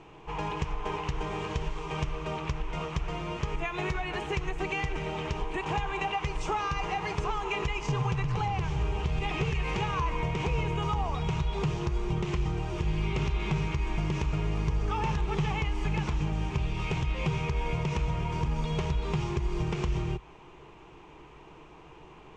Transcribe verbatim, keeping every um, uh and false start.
Family, we ready to sing this again? Declaring that every tribe, every tongue and nation would declare that He is God, He is the Lord. Go ahead and put your hands together.